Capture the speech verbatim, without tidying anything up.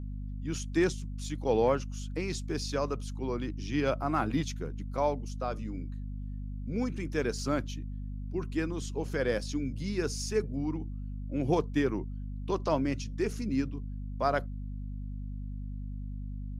e os textos psicológicos, em especial da psicologia analítica de Carl Gustav Jung. Muito interessante, porque nos oferece um guia seguro, um roteiro totalmente definido para